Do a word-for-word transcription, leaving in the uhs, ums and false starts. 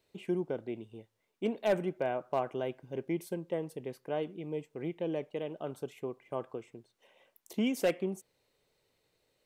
शुरू कर देनी है। In every part like repeat sentence, describe image, retell lecture and answer short short questions. Three seconds